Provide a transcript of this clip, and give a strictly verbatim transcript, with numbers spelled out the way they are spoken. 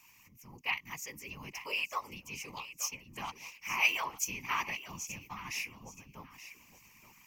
满足感，它甚至也会推动你继续往前的。还有其他的一些方式，我们都